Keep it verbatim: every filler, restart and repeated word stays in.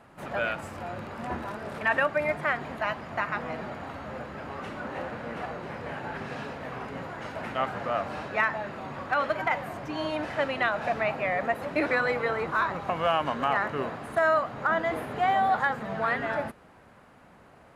It's the best. Okay, now don't bring your tongue because that, that happened. Not for Beth. Yeah. Oh, look at that steam coming out from right here. It must be really, really hot. It's coming out of my mouth, yeah. too. So, on a scale of one to